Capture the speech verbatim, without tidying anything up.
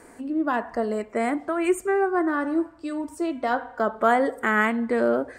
की भी बात कर लेते हैं। तो इसमें मैं बना रही हूँ क्यूट से डक कपल एंड